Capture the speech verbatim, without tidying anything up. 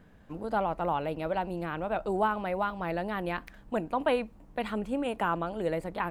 พูดตลอดตลอดอะไรเงี้ยเวลามีงานว่าแบบเออว่างไหมว่างไหมแล้วงานเนี้ยเหมือนต้องไปไปทำที่อเมริกามั้งหรืออะไรสักอย่าง